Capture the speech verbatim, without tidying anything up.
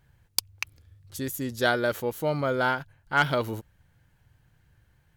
Tsi si dza le fofoa me la ahe